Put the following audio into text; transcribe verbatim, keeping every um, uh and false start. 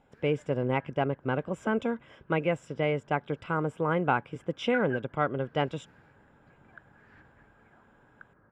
Based at an academic medical center, my guest today is Doctor Thomas Leinbach. He's the chair in the Department of Dentistry.